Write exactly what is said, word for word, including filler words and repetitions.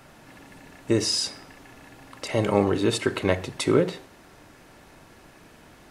this ten ohm resistor connected to it.